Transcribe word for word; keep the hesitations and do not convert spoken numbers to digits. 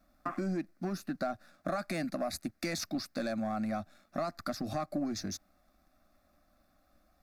pystytä rakentavasti keskustelemaan ja ratkaisuhakuisesti.